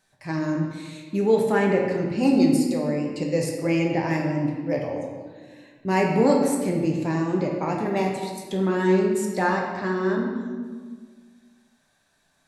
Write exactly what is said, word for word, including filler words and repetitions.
com, you will find a companion story to this Grand Island riddle. My books can be found at author masterminds dot com